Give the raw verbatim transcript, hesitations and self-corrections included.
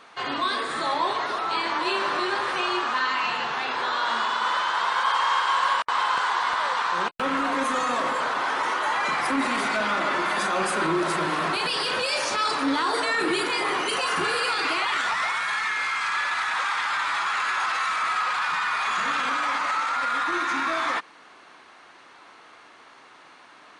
One song, and we will say bye right now. 여러분께서 소리 지르시다가 다시 나올 수 모르겠어요. Maybe if you shout louder, we can we can hear you again.